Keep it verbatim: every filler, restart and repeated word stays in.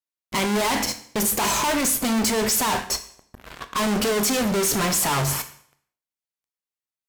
And yet, it's the hardest thing to accept. I'm guilty of this myself.